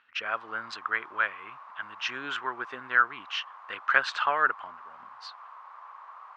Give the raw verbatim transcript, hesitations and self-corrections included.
javelins a great way, and the Jews were within their reach, they pressed hard upon the Romans.